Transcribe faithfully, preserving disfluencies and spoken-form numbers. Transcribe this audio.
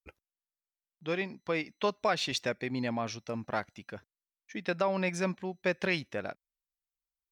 Dorin, păi tot pașii ăștia pe mine mă ajută în practică. Și uite, dau un exemplu pe trăitele.